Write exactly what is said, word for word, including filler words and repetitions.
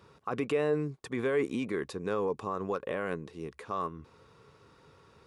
I began to be very eager to know upon what errand he had come.